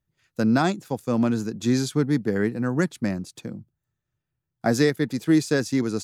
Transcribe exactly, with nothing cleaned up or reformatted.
The ninth fulfillment is that Jesus would be buried in a rich man's tomb. Isaiah fifty-three says he was a